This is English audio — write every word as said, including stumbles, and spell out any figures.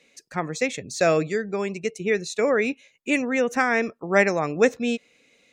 conversation. So you're going to get to hear the story in real time right along with me.